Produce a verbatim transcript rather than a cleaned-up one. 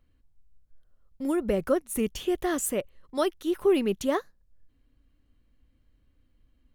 মোৰ বেগত জেঠী এটা আছে। মই কি কৰিম এতিয়া?